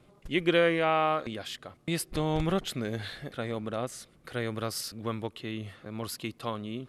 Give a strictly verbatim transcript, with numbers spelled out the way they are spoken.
Jegreja Jaśka. Jest to mroczny krajobraz, krajobraz głębokiej morskiej toni.